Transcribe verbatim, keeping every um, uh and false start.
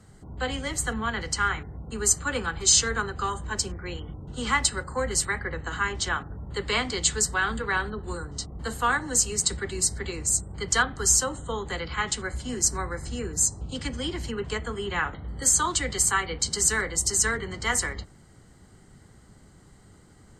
But he lives them one at a time. He was putting on his shirt on the golf putting green. He had to record his record of the high jump. The bandage was wound around the wound. The farm was used to produce produce. The dump was so full that it had to refuse more refuse. He could lead if he would get the lead out. The soldier decided to desert as desert in the desert.